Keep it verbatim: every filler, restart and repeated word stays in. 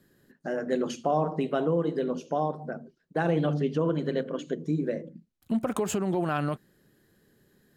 eh, dello sport, i valori dello sport, dare ai nostri giovani delle prospettive. Un percorso lungo un anno.